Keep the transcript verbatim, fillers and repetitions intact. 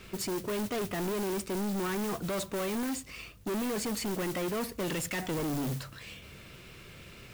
cincuenta y también en este mismo año dos poemas, y en mil novecientos cincuenta y dos El rescate del viento.